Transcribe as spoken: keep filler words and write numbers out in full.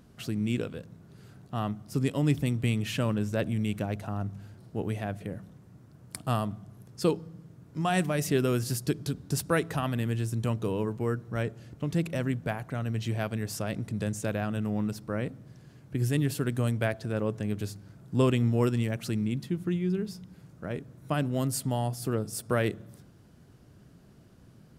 actually need of it. Um, so the only thing being shown is that unique icon, what we have here. Um, so my advice here, though, is just to, to, to sprite common images and don't go overboard, right? Don't take every background image you have on your site and condense that down into one to sprite, because then you're sort of going back to that old thing of just loading more than you actually need to for users, right? Find one small sort of sprite